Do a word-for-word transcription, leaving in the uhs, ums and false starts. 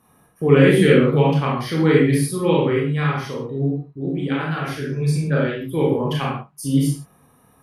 普雷雪伦广场是位于斯洛维尼亚首都卢比安纳市中心的一座广场，即